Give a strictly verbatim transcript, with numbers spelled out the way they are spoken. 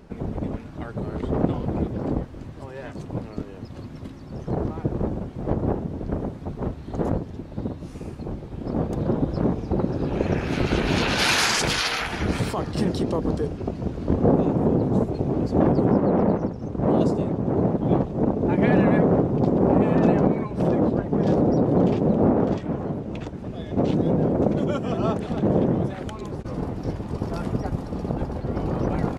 Our cars. No. Oh yeah. Oh yeah. Fuck, can't keep up with it. I had it at, I had it at one oh six right there. It was at one oh six.